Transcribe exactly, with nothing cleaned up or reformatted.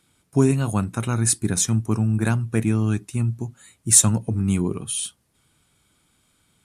Pueden aguantar la respiración por un gran período de tiempo y son omnívoros.